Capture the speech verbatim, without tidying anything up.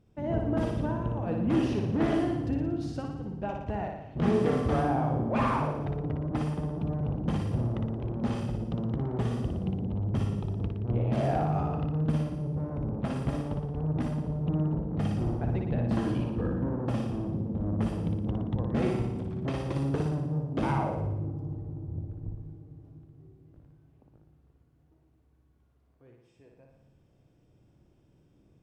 Have my plow, and you should really do something about that. You're the plow. Wow! Yeah. I think that's deeper. Or maybe. Wow. Wait, shit, that's...